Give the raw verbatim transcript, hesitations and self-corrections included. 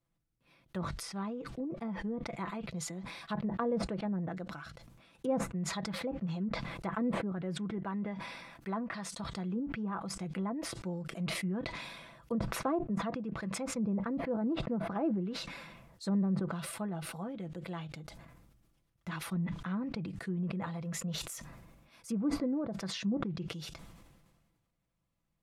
Doch zwei unerhörte Ereignisse hatten alles durcheinander gebracht. Erstens hatte Fleckenhemd, der Anführer der Sudelbande, Blankas Tochter Limpia aus der Glanzburg entführt, und zweitens hatte die Prinzessin den Anführer nicht nur freiwillig, sondern sogar voller Freude begleitet. Davon ahnte die Königin allerdings nichts. Sie wusste nur, dass das Schmuddeldickicht